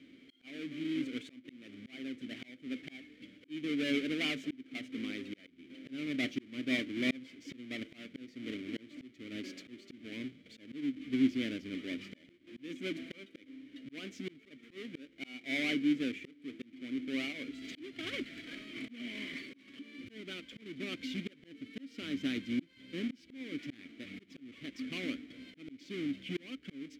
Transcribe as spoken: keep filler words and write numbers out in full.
allergies or something that's vital to the health of the pet. Either way, it allows you to customize your I D. And I don't know about you, my dog loves sitting by the fireplace and getting roasted to a nice toasty warm. So maybe Louisiana's in a blood state. This looks perfect. Once you've approved it, uh, all I Ds are shipped within twenty-four hours. twenty-five? Yeah. For about twenty bucks, you get both the full-size I D and the smaller tag that fits on your pet's collar. Coming soon, Q R codes